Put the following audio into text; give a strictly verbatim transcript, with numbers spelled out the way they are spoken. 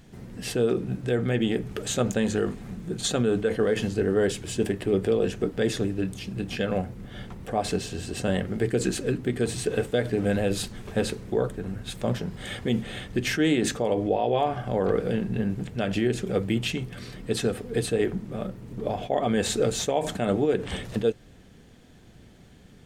So there may be some things that are, some of the decorations that are very specific to a village, but basically the the general process is the same because it's because it's effective and has has worked and has functioned. I mean, the tree is called a wawa, or in, in Nigeria it's a beachy. It's a it's a, uh, a hard, I mean it's a soft kind of wood. It does